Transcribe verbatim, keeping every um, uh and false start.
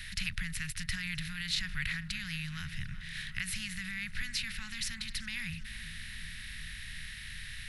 Take, Princess, to tell your devoted shepherd how dearly you love him, as he is the very prince your father sent you to marry.